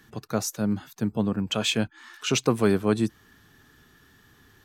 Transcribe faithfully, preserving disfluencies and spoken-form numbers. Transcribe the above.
podcastem w tym ponurym czasie. Krzysztof Wojewodzic.